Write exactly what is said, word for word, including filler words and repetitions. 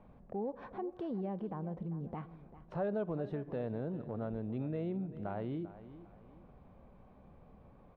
듣고 함께 이야기 나눠드립니다. 사연을 보내실 때는 원하는 닉네임, 나이,